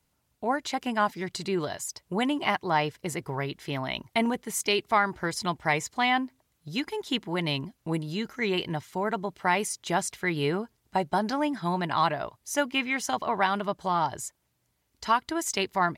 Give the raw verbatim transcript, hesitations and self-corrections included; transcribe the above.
or checking off your to-do list. Winning at life is a great feeling. And with the State Farm Personal Price Plan, you can keep winning when you create an affordable price just for you by bundling home and auto. So give yourself a round of applause. Talk to a State Farm